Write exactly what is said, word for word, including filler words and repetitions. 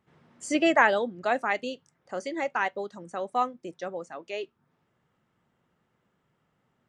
司機大佬唔該快啲，頭先喺大埔同秀坊跌左部手機